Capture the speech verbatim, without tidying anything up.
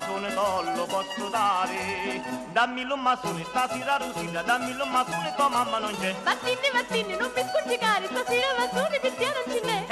mazzone tollo posso dare, dammi lo mazzone, stasera Rosina, dammi lo mazzone, tua mamma non c'è. Vattini, vattini, non mi scongiugare, stasera mazzone di te non ce n'è.